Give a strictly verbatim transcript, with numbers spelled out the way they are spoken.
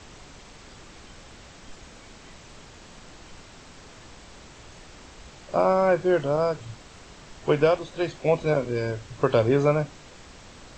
Ah, é verdade. Foi dado os três pontos, né? É, Fortaleza, né?